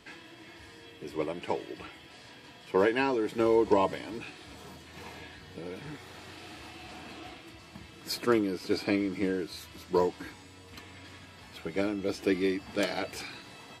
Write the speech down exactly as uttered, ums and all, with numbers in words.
is what I'm told. So right now there's no drawband. The string is just hanging here, it's, it's broke. So we gotta investigate that.